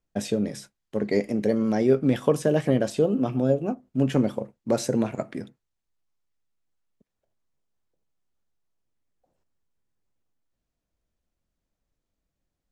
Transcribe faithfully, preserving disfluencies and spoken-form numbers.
generaciones, porque entre mayor, mejor sea la generación, más moderna, mucho mejor, va a ser más rápido.